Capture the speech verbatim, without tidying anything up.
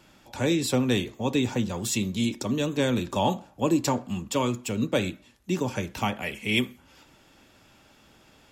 睇起上嚟，我哋係有善意咁樣嘅嚟講，我哋就唔再準備，呢個係太危險。